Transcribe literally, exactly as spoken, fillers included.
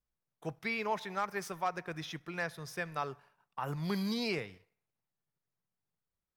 Copiii noștri n-ar trebui să vadă că disciplina este un semn al, al mâniei.